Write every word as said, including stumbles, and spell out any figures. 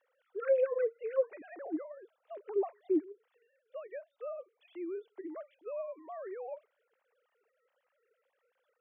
I always think Mario is super lucky. So I guess uh, she was pretty much the Mario.